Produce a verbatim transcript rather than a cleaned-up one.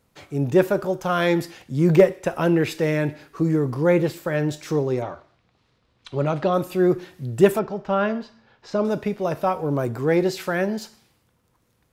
In difficult times, you get to understand who your greatest friends truly are. When I've gone through difficult times, some of the people I thought were my greatest friends